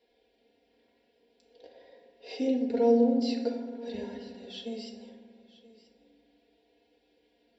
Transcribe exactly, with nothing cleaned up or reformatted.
фильм про лунтика в реальной жизни